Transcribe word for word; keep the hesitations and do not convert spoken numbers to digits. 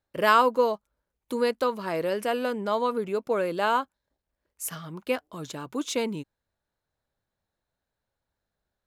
राव गो, तुवें तो व्हायरल जाल्लो नवो व्हिडियो पळयला? सामकें अजापूच शें न्ही.